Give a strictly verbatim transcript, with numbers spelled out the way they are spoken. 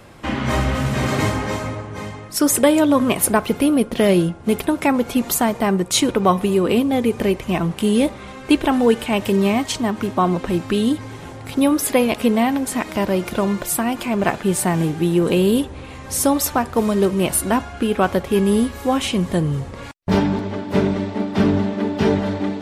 สุดได้เอาลงเนี่ยสำหรับจุดที่เมตรีในขนมการบันทึกสายตามดัชชุระบบวีโอเอในดิตรีทางอังกฤษที่ประมวยคายกันยะชนะปีปอมมาภัยปีขยมสเตย์คณะนักศึกษาการกรมสายคายมระพิษาในวีโอเอส้มสวัสดิ์กรมหลวงเนี่ยสำหรับปีรัฐเทียนีวอชิงตัน